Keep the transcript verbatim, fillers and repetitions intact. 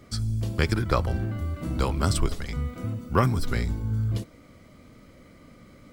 Make it a double. Don't mess with me. Run with me.